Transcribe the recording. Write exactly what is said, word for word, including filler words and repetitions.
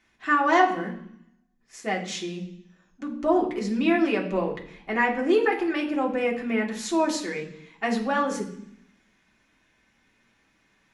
"However," said she, "the boat is merely a boat, and I believe I can make it obey a command of sorcery, as well as it